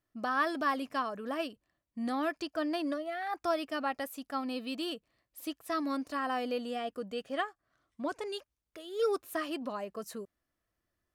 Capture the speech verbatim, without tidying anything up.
बालबालिकाहरूलाई नर्टिकन नै नयाँ तरिकाबाट सिकाउने विधि शिक्षा मन्त्रालयले ल्याएको देखेर म त निकै उत्साहित भएको छु।